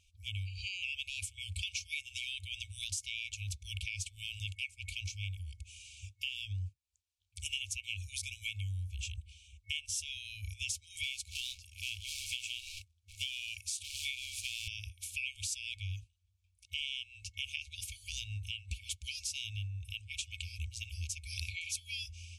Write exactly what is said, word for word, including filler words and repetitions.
you know, nominee from your country, and then they all go on the world stage, and it's broadcast around like every country in Europe. Um, and then it's like, you know, who's going to win Eurovision? And so this movie is called uh, Eurovision, the story of uh, Fire Saga, and it has Will Ferrell and, and Pierce Brosnan and, and Rachel McAdams, and all. It's like, oh, these are all